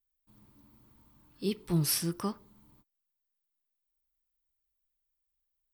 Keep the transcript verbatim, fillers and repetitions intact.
一本吸うか？